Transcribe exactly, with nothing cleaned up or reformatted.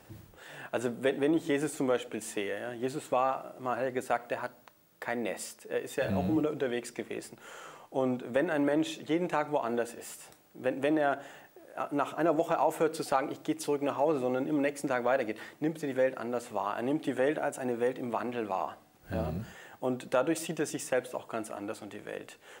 Also wenn, wenn ich Jesus zum Beispiel sehe, ja, Jesus war, man hat ja gesagt, er hat kein Nest. Er ist ja mhm. auch immer unterwegs gewesen. Und wenn ein Mensch jeden Tag woanders ist, wenn, wenn er nach einer Woche aufhört zu sagen, ich gehe zurück nach Hause, sondern im nächsten Tag weitergeht, nimmt er die Welt anders wahr. Er nimmt die Welt als eine Welt im Wandel wahr. Ja? Mhm. Und dadurch sieht er sich selbst auch ganz anders und die Welt.